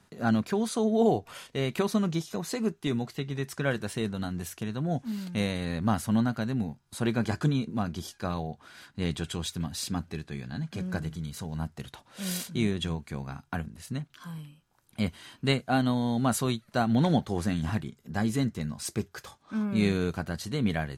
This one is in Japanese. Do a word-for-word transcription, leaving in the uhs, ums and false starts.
あの競争を、えー、競争の激化を防ぐっていう目的で作られた制度なんですけれども、うんえーまあ、その中でもそれが逆に、まあ、激化を、えー、助長してしまっているというようなね、結果的にそうなっているという状況があるんですね。うんうんはいえであのーまあ、そういったものも当然やはり大前提のスペックという形で見られ